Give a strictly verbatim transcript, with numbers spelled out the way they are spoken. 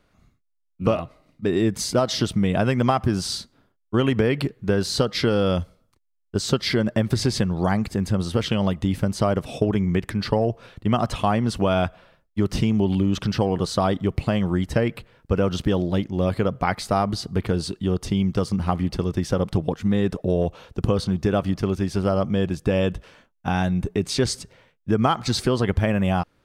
But no. it's that's just me. I think the map is really big. There's such a there's such an emphasis in ranked in terms, especially on like defense side, of holding mid control. The amount of times where your team will lose control of the site, you're playing retake, but there'll just be a late lurker that backstabs because your team doesn't have utility set up to watch mid, or the person who did have utility set up mid is dead, and it's just the map just feels like a pain in the ass.